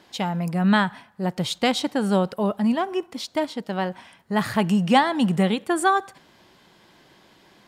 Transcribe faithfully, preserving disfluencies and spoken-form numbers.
שהמגמה לטשטשת הזאת, או אני לא אגיד טשטשת, אבל לחגיגה המגדרית הזאת,